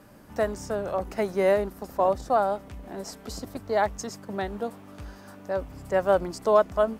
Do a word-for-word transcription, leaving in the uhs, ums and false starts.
Uddannelse og karriere inden for forsvaret, specifikt i Arktisk Kommando. Det har, det har været min store drøm.